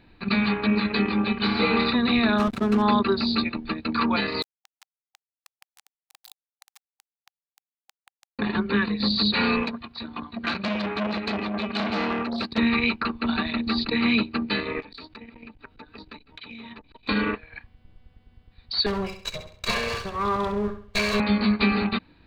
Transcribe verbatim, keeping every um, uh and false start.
Safe anyhow from all the stupid questions. Man, that is so dumb. Stay quiet, stay near, stay close, they can't hear. So come.